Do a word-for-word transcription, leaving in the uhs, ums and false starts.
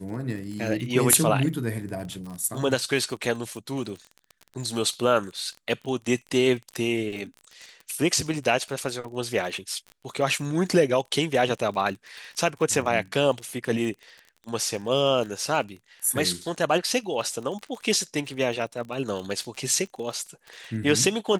Amazônia e Cara, ele e eu vou te conheceu falar, muito da realidade lá, uma sabe? das coisas que eu quero no futuro, um dos meus planos, é poder ter, ter flexibilidade para fazer algumas viagens. Porque eu acho muito legal quem viaja a trabalho. Sabe quando você vai a Uhum. campo, fica ali uma semana, sabe? Mas Sei. com um trabalho que você gosta, não porque você tem que viajar a trabalho, não, mas porque você gosta. E eu Uhum. sempre